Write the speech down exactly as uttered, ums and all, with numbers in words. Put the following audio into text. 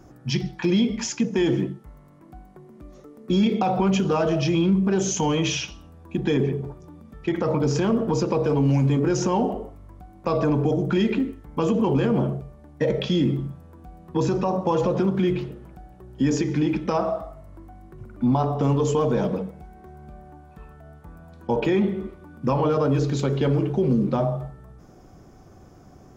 de cliques que teve e a quantidade de impressões que teve. O que está acontecendo? Você está tendo muita impressão, está tendo pouco clique, mas o problema é que você tá, pode estar tá tendo clique e esse clique está matando a sua verba. Ok? Dá uma olhada nisso, que isso aqui é muito comum, tá?